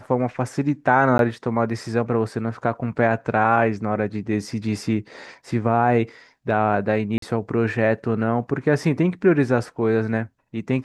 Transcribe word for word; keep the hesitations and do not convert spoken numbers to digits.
forma facilitar na hora de tomar a decisão para você não ficar com o pé atrás na hora de decidir se, se vai dar, dar início ao projeto ou não, porque assim, tem que priorizar as coisas, né? E tem